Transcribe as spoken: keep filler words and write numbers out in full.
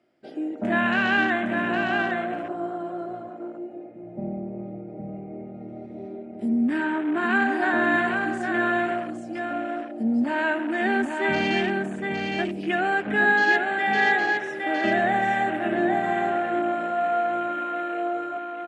You died for, and now my life is yours, and I will sing of your goodness forever.